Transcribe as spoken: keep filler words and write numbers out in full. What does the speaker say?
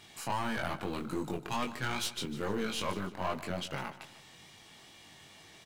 Spotify, Apple and Google Podcasts, and various other podcast apps.